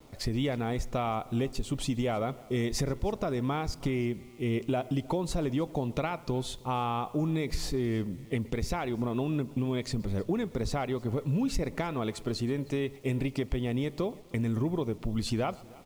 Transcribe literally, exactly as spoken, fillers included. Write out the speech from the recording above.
accedían a esta leche subsidiada. Eh, se reporta además que eh, la Liconza le dio contratos a un ex eh, empresario, bueno, no un, no un ex empresario, un empresario que fue muy cercano al expresidente Enrique Peña Nieto en el rubro de publicidad.